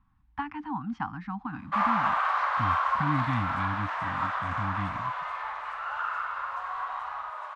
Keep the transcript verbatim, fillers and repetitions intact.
大概在我们小的时候会有一部电影。对，看那个电影呢，就是小时候电影。